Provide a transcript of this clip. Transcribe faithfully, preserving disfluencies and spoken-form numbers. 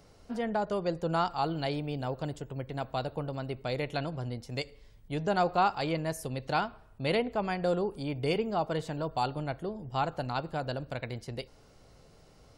జెండాతో వెళ్తున్న అల్ నయీమీ నౌకను చుట్టుముట్టిన పదకొండు మంది పైరెట్లను బంధించింది. యుద్ధ నౌక ఐఎన్ఎస్ సుమిత్ర, మెరైన్ కమాండోలు ఈ డేరింగ్ ఆపరేషన్లో పాల్గొన్నట్లు భారత నావికాదళం ప్రకటించింది.